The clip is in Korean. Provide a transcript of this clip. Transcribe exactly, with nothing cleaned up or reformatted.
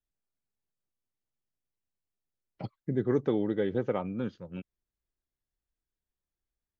근데 그렇다고 우리가 이 회사를 안 다닐 수는 없는.